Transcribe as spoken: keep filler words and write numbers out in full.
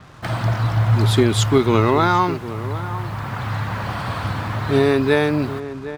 You see it squiggling around, and then